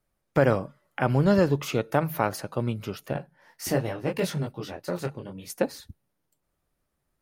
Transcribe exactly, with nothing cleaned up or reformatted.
Però, amb una deducció tan falsa com injusta, sabeu de què són acusats els economistes?